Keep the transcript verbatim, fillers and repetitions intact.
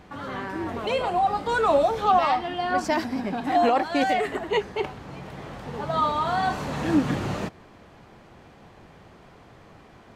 นี่หนูรถตู้หนูเถอะไม่ใช่รถพี่ฮัลโหล